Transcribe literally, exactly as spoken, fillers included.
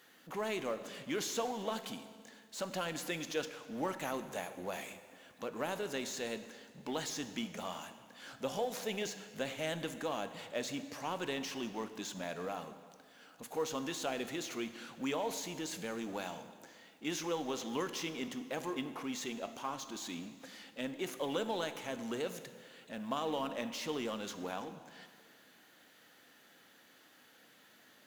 Great, or you're so lucky. Sometimes things just work out that way. But rather they said, blessed be God. The whole thing is the hand of God as he providentially worked this matter out. Of course, on this side of history, we all see this very well. Israel was lurching into ever-increasing apostasy, and if Elimelech had lived, and Mahlon and Chilion as well,